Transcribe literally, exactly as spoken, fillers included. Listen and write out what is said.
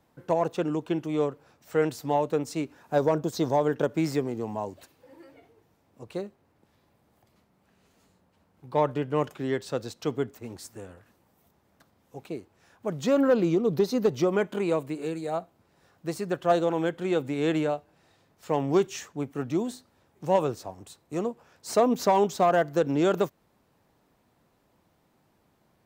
torch and look into your friend's mouth and see, I want to see vowel trapezium in your mouth. Okay? God did not create such stupid things there. Okay. But generally, you know, this is the geometry of the area, this is the trigonometry of the area from which we produce vowel sounds. You know, some sounds are at the near the